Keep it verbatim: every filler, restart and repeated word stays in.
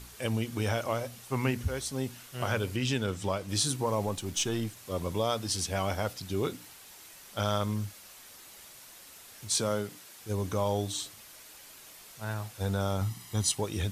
and we, we had, I, for me personally, mm. I had a vision of like, this is what I want to achieve, blah, blah, blah. This is how I have to do it. Um, and so there were goals. Wow. And uh, that's what you had